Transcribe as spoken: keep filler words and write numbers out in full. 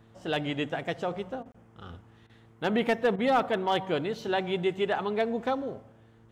selagi dia tak kacau kita. Ha. Nabi kata biarkan mereka ni selagi dia tidak mengganggu kamu.